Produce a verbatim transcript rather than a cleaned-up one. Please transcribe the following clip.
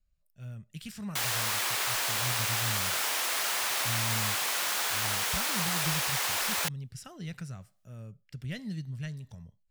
Е, який формат бажаєте? Правильно було дуже просто. Всі, хто мені писали, я казав, е, типу, я не відмовляю нікому.